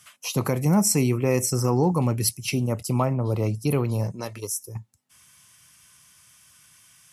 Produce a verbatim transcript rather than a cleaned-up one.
что координация является залогом обеспечения оптимального реагирования на бедствия.